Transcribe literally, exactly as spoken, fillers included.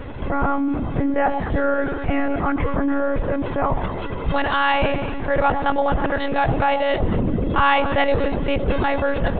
from investors and entrepreneurs themselves. When I heard about Stumble one hundred and got invited, I said it was basically my version of